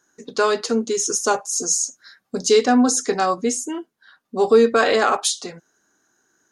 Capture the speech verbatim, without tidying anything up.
die Bedeutung dieses Satzes, und jeder muss genau wissen, worüber er abstimmt.